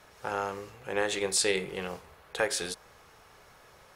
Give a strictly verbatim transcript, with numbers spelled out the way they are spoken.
Um, and as you can see, you know, Texas